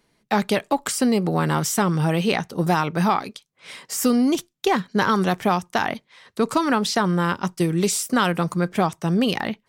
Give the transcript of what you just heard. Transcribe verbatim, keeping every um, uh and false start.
ökar också nivåerna av samhörighet och välbehag. Så nicka när andra pratar. Då kommer de känna att du lyssnar och de kommer prata mer.